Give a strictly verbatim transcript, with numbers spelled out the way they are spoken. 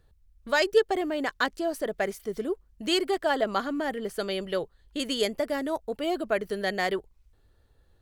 వైద్యపరమైన అత్యవసర పరిస్థితులు, దీర్ఘకాల మహమ్మారుల సమయంలో ఇది ఎంతగానో ఉపయోగపడుతుందన్నారు.